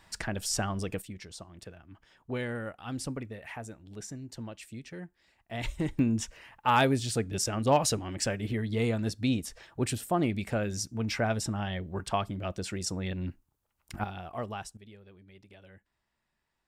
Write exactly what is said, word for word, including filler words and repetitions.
kind of sounds like a Future song to them, where I'm somebody that hasn't listened to much Future, and I was just like, this sounds awesome. I'm excited to hear Ye on this beat, which was funny because when Travis and I were talking about this recently in uh, our last video that we made together,